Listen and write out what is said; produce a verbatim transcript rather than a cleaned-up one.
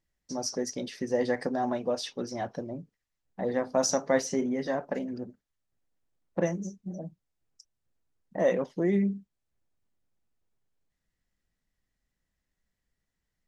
umas coisas que a gente fizer, já que a minha mãe gosta de cozinhar também. Aí eu já faço a parceria, já aprendo. Aprendo, né? É, eu fui.